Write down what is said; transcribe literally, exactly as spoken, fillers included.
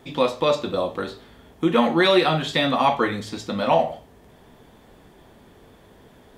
C plus plus developers who don't really understand the operating system at all.